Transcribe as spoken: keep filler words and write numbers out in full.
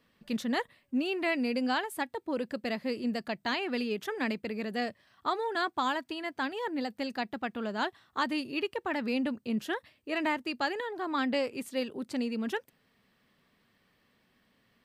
நீண்ட நெடுங்கால சட்டப்போருக்கு பிறகு இந்த கட்டாய வெளியேற்றம் நடைபெறுகிறது. அமோனா பாலத்தீன தனியார் நிலத்தில் கட்டப்பட்டுள்ளதால் அது இடிக்கப்பட வேண்டும் என்று இரண்டாயிரத்தி பதினான்காம் ஆண்டு இஸ்ரேல் உச்சநீதிமன்றம்